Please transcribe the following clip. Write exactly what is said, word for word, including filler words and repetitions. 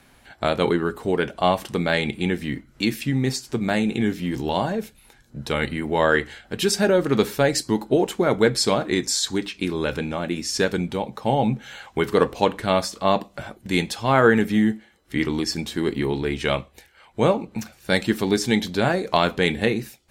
uh, that we recorded after the main interview. If you missed the main interview live, don't you worry. Just head over to the Facebook or to our website. It's switch eleven ninety-seven dot com. We've got a podcast up, the entire interview, for you to listen to at your leisure. Well, thank you for listening today. I've been Heath.